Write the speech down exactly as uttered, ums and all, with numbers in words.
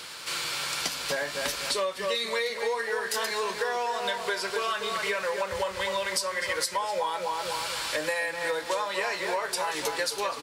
Okay? So if you're gaining weight or you're a tiny little girl and everybody's like, well, I need to be under one to one wing loading, so I'm going to get a small one. And then you're like, well, yeah, you are tiny, but guess what?